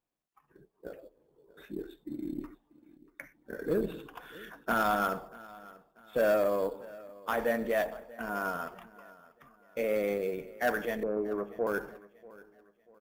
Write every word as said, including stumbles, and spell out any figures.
C S V, there it is. Uh, so I then get uh, a average end area report